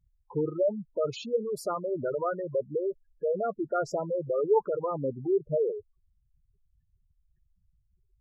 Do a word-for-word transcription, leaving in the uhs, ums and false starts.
ખુર્રમ પર્શિયનો સામે લડવાને બદલે તેના પિતા સામે બળવો કરવા મજબૂર થયો.